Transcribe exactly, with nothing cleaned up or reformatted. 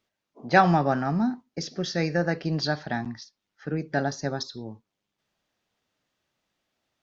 Jaume Bonhome és posseïdor de quinze francs, fruit de la seva suor.